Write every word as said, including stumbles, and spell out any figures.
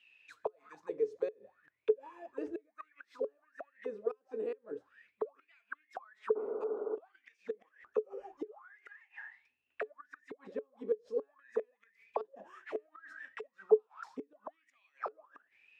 This nigga spin. This nigga said he was slamming his head against rocks and hammers. Bro, he got retard shit. You heard that? Ever since he was young, he been slamming his head against hammers and rocks. He's a retard.